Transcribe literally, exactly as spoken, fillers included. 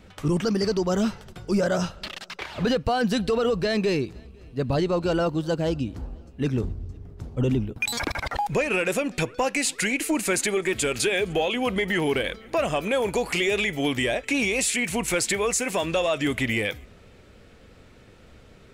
रोटला मिलेगा दोबारा? ओ यारा अबे जब पांच सिख दोबारा को गैंग गए, जब भाजी पाव के अलावा कुछ ना खाएगी। लिख लो और लिख लो भाई। रेड एफएम ठप्पा के स्ट्रीट फूड फेस्टिवल के चर्चे बॉलीवुड में भी हो रहे हैं, पर हमने उनको क्लियरली बोल दिया है कि ये स्ट्रीट फूड फेस्टिवल सिर्फ अहमदाबादियों के लिए है।